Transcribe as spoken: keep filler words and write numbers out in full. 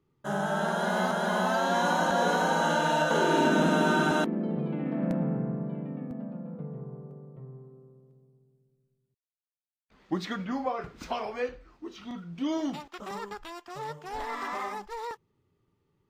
What you gonna do about it, Tunnelman? What you gonna do?